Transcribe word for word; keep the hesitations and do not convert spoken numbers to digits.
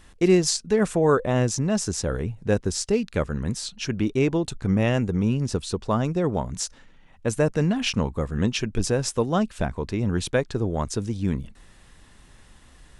It is, therefore, as necessary that the state governments should be able to command the means of supplying their wants, as that the national government should possess the like faculty in respect to the wants of the Union.